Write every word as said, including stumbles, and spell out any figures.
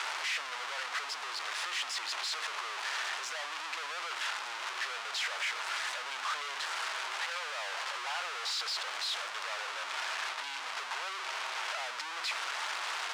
regarding principles of efficiency specifically is that we can get rid of the, the pyramid structure and we create parallel, lateral systems of development. The, the great uh, dematerialization